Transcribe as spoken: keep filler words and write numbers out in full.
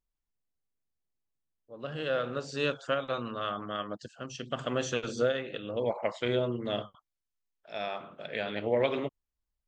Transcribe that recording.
والله هي الناس ديت فعلا ما, ما تفهمش دماغها ماشية ازاي، اللي هو حرفيا آه، يعني هو الراجل